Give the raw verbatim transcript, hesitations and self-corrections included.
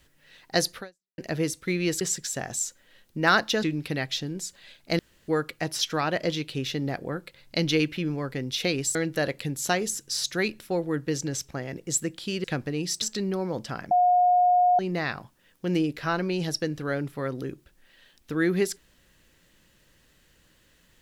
as president of his previous success, not just Student Connections and work at Strata Education Network and J P Morgan Chase, learned that a concise, straightforward business plan is the key to companies just in normal time. Now, when the economy has been thrown for a loop. Through his